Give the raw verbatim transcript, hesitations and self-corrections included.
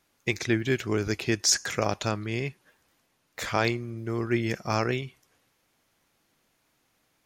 Included were the kids Krata Mae, Kai Nuri Ari.